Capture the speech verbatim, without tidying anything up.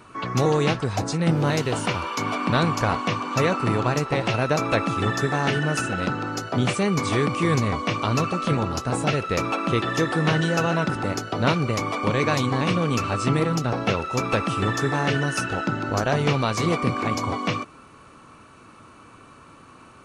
もう約はちねんまえですが、なんか、早く呼ばれて腹立った記憶がありますね。にせんじゅうきゅうねん、あの時も待たされて、結局間に合わなくて、なんで、俺がいないのに始めるんだって怒った記憶がありますと、笑いを交えて解雇。